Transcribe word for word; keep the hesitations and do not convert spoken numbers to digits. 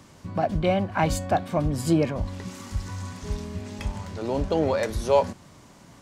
but then I start from zero. The lontong will absorb